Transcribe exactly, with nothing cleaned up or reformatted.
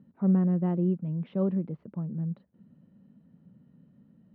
Her manner that evening showed her disappointment.